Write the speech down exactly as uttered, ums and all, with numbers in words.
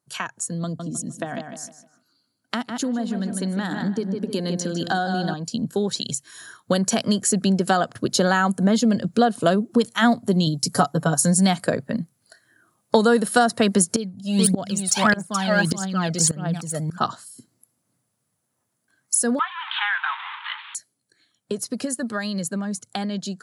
cats and monkeys and ferrets. Actual measurements in man didn't begin until the early nineteen forties, when techniques had been developed which allowed the measurement of blood flow without the need to cut the person's neck open. Although the first papers did use what is terrifyingly described as a cuff. So why do I care about all this? It's because the brain is the most energy